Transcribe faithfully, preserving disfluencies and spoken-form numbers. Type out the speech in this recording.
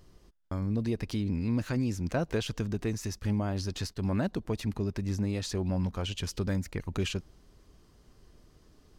Ну, є такий механізм, та? Те, що ти в дитинстві сприймаєш за чисту монету, потім, коли ти дізнаєшся, умовно кажучи, в студентські роки, що